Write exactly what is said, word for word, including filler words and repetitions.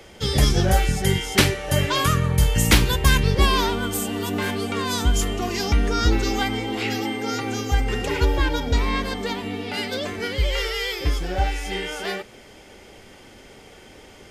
Isn't that sincere? It's all about love. It's all about love. So throw your guns away. Your guns away. We gotta find a better day. Isn't that sincere?